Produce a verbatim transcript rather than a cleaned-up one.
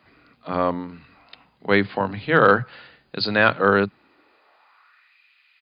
um, waveform here is an at, or